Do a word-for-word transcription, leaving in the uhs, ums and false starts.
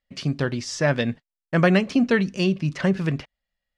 nineteen thirty-seven, and by nineteen thirty-eight, the type of intelligence